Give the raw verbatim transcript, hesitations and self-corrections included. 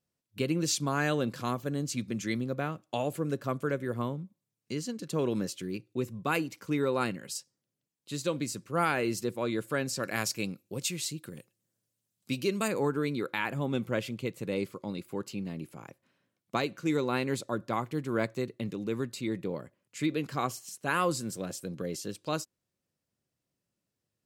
Getting the smile and confidence you've been dreaming about, all from the comfort of your home, isn't a total mystery with Byte clear aligners. Just don't be surprised if all your friends start asking, what's your secret? Begin by ordering your at-home impression kit today for only fourteen ninety-five dollars. Byte clear aligners are doctor-directed and delivered to your door. Treatment costs thousands less than braces, plus